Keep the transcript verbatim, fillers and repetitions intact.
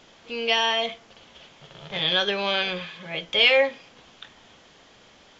guy, and another one right there.